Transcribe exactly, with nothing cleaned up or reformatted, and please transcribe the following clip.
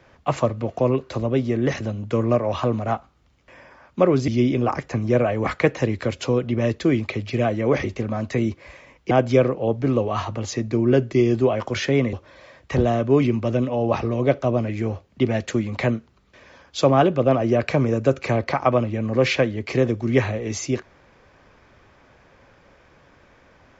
afar boqol toddoba iyo lixdan dollar oo hal mara. mar wasiiyey in lacagtan yar ay wax ka tari karto dhibaatooyinka jira ayaa waxay tilmaantay inaad yar oo bilow ah balse dowladeedu ay qorsheynayso tallaabooyin badan oo wax looga qabanayo dhibaatooyinkan. Soomaali badan ayaa ka mid ah dadka ka cabanaya nolosha iyo kirada guryaha ee sii